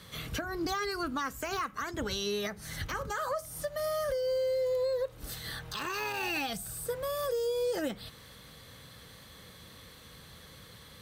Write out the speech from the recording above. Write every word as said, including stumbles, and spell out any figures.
Turned down it with my sap underwear. Oh no, smell it. Ah, smell it.